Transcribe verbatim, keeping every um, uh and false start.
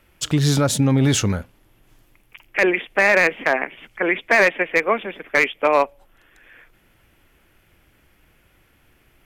Κλήσεις να συνομιλήσουμε. Καλησπέρα σας. Καλησπέρα σας. Εγώ σας ευχαριστώ